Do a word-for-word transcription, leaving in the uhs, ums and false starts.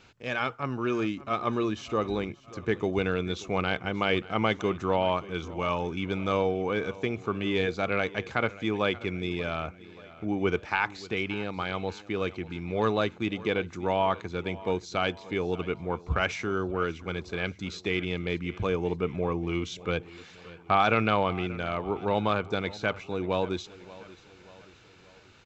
And I, I'm really, I'm really struggling to pick a winner in this one. I, I might, I might go draw as well. Even though a thing for me is, I don't, I, I kind of feel like in the, uh, with a packed stadium, I almost feel like it'd be more likely to get a draw because I think both sides feel a little bit more pressure. Whereas when it's an empty stadium, maybe you play a little bit more loose. But uh, I don't know. I mean, uh, Roma have done exceptionally well this.